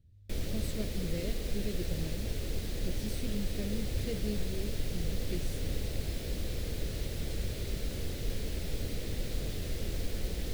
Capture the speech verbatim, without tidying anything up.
François Hiver, curé de Grenoble, est issu d'une famille très dévouée du Duplessis.